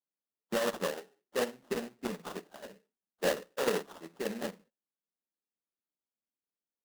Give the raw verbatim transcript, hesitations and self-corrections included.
要求先签订安排，在二十天内